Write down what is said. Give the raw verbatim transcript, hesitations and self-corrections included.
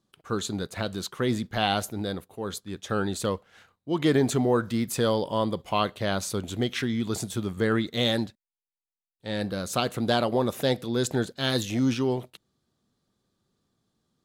person that's had this crazy past, and then of course the attorney. So we'll get into more detail on the podcast. So just make sure you listen to the very end. And uh, aside from that, I want to thank the listeners as usual.